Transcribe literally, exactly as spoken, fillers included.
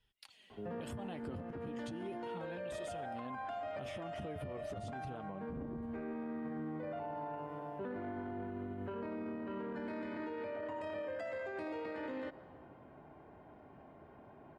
Ychwanegwch pupur du, halen os oes angen, a llond llwy fwrdd a sudd lemon.